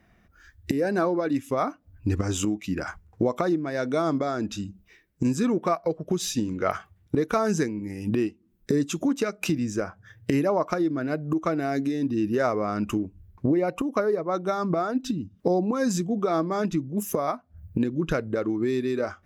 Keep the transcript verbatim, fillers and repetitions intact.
era nabo balifa ne bazuukira. Wakayima yagamba nti nziruka okukusinga, leka nze ŋŋende. Ekiku kyakkiriza era Wakayima n'adduka n'agenda eri abantu. Bwe yatuukayo yabagamba nti omwezi gugamba nti gufa ne gutadda lubeerera.